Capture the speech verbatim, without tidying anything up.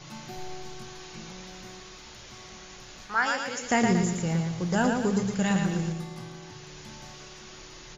Майя Кристалинская. Куда уходят корабли?